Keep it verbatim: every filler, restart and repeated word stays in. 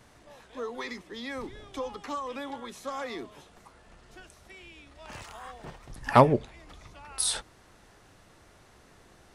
We were waiting for you. Told to call it in when we saw you. Ow.